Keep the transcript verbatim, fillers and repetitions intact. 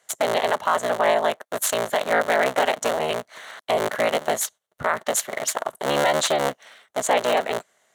spin it in a positive way, like it seems that you're very good at doing, and created this practice for yourself. And you mentioned this idea of